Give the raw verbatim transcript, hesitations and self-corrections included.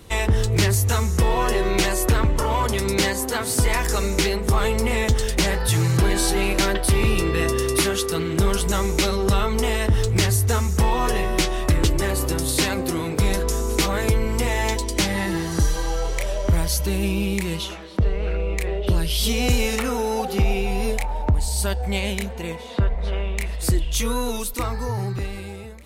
Вместо боли, вместо брони, вместо всех обид в войне. Эти мысли о тебе, все, что нужно было мне. Вместо боли и вместо всех других в войне. Простые вещи, плохие люди, мы сотней трещин, все чувства губим.